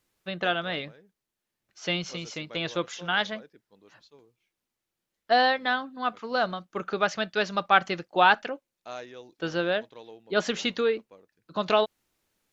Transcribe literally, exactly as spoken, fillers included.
Vai entrar a meio? meio? Sim, sim, sim. Tem a sua personagem. Vai, tipo, com duas pessoas. Uh, não, não há problema. Porque basicamente tu és uma party de quatro. Ah, e ele, estás a ver? Ele substitui. Controla